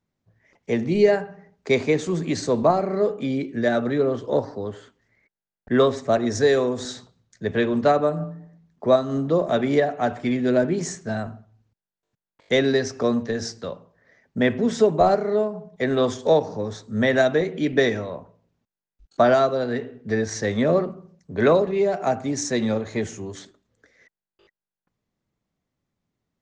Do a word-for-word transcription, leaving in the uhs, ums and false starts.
El día que Jesús hizo barro y le abrió los ojos, los fariseos le preguntaban cuándo había adquirido la vista. Él les contestó: me puso barro en los ojos, me lavé y veo. Palabra de, del Señor, gloria a ti, Señor Jesús.